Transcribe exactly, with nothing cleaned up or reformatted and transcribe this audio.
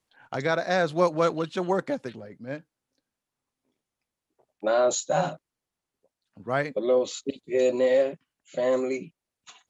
I gotta ask, what what what's your work ethic like, man? Non-stop. Right. A little sleep here and there, family.